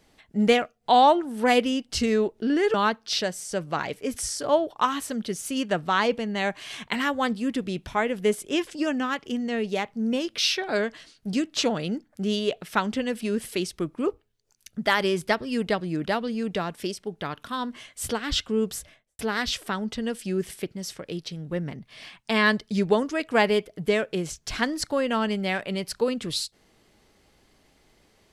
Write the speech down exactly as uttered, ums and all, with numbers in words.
They're all ready to not just survive. It's so awesome to see the vibe in there. And I want you to be part of this. If you're not in there yet, make sure you join the Fountain of Youth Facebook group. That is www.facebook.com slash groups slash Fountain of Youth Fitness for Aging Women. And you won't regret it. There is tons going on in there, and it's going to